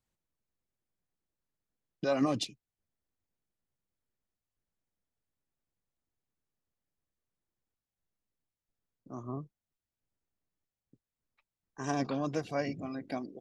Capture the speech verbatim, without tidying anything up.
de la noche. Ajá. Ajá, ¿cómo te fue ahí con el cambio?